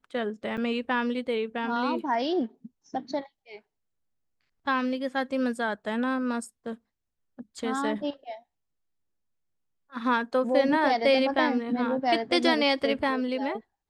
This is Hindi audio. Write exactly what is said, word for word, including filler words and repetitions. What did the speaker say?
चलते हैं, मेरी फैमिली तेरी हाँ फैमिली। भाई, सब चलेंगे। फैमिली के साथ ही मजा आता है ना, मस्त अच्छे हाँ से। ठीक है। हाँ तो वो फिर भी ना कह रहे थे तेरी पता है, फैमिली, मेरे हाँ को कह रहे थे कितने घर जने हैं तेरी पे फैमिली में?